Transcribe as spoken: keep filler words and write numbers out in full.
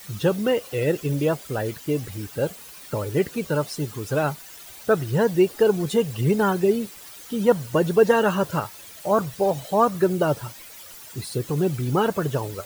जब मैं air India flight के भीतर टॉयलेट की तरफ से गुजरा, तब यह देखकर मुझे घिन आ गई कि यह बजबजा रहा था और बहुत गंदा था। इससे तो मैं बीमार पड़ जाऊंगा।